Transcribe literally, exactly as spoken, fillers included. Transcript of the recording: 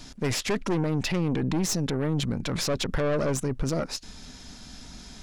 They strictly maintained a decent arrangement of such apparel as they possessed.